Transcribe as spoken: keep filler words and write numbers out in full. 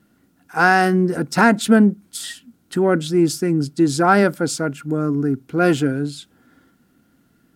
And attachment towards these things, desire for such worldly pleasures,